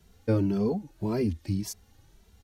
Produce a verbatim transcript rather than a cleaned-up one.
Don't know why these